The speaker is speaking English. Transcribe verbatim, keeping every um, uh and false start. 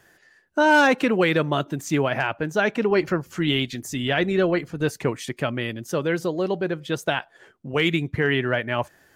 Uh, I could wait a month and see what happens. I could wait for free agency. I need to wait for this coach to come in. And so there's a little bit of just that waiting period right now